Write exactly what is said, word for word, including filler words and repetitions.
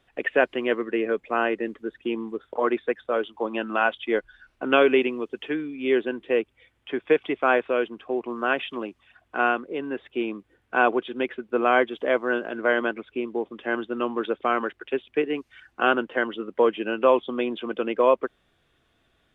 accepting everybody who applied into the scheme, with forty-six thousand going in last year, and now leading with the two years intake to fifty-five thousand total nationally um, in the scheme, uh, which makes it the largest ever environmental scheme, both in terms of the numbers of farmers participating and in terms of the budget. And it also means from a Donegal